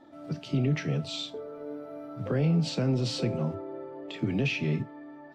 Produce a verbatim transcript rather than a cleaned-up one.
with key nutrients, the brain sends a signal to initiate